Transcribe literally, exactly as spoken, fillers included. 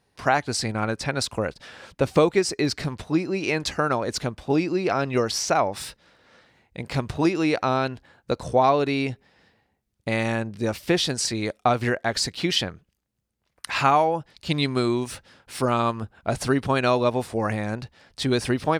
practicing on a tennis court. The focus is completely internal. It's completely on yourself and completely on the quality and the efficiency of your execution. How can you move from a three point oh level forehand to a three point